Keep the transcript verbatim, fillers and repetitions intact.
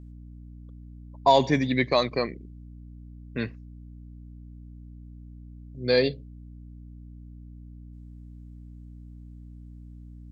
altı yedi gibi kankam. Hı. Ney?